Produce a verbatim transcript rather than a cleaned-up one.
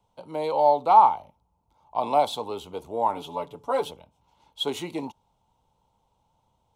may all die, unless Elizabeth Warren is elected president. So she can